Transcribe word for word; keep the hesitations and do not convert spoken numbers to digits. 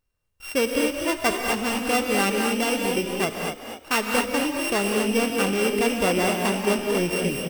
চতুৰ্থ সপ্তাহান্তত ৰামলীলাৰ বিদেশত সাত দশমিক ছয় মিলিয়ন আমেৰিকান ডলাৰ সংগ্ৰহ কৰিছিল।